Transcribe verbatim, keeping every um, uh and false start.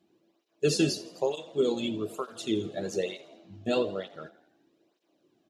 This is colloquially referred to as a bell ringer.